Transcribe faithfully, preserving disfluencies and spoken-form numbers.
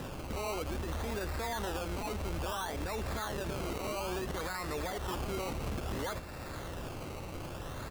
forward. You can see the cylinders are nice and dry. No sign of any oil leak around the wiper seal. What